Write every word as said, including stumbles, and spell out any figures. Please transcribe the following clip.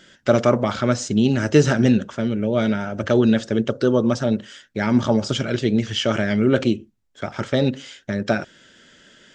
ثلاث اربع خمس سنين هتزهق منك، فاهم؟ اللي هو انا بكون نفسي. طب انت بتقبض مثلا يا عم خمستاشر الف جنيه في الشهر، هيعملوا لك ايه؟ فحرفيا يعني انت